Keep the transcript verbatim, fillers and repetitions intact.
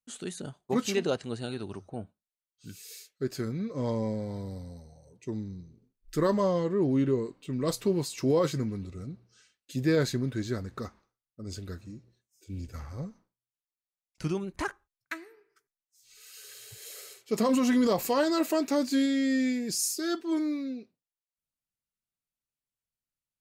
수도 있어요. 그렇죠. 워킹데드 같은 거 생각해도 그렇고. 음. 하여튼 어, 좀 드라마를 오히려 좀 라스트 오브 어스 좋아하시는 분들은 기대하시면 되지 않을까 하는 생각이 듭니다. 두둠탁. 자, 다음 소식입니다. 파이널 판타지 칠